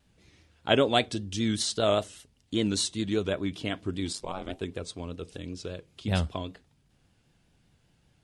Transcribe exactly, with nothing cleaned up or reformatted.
I don't like to do stuff in the studio that we can't produce live. I think that's one of the things that keeps yeah. punk